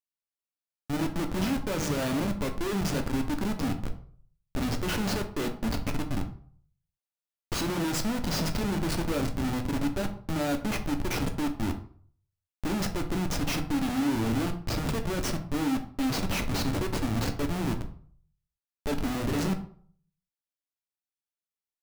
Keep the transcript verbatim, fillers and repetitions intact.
Платежи по займу по коим закрытый кредит триста шестьдесят пять тысяч рублей. Всего на свете системы государственного кредита на тысяча девятьсот шестой год триста тридцать четыре миллиона семьсот двадцать девять тысяч восемьсот семьдесят один рубль. Таким образом,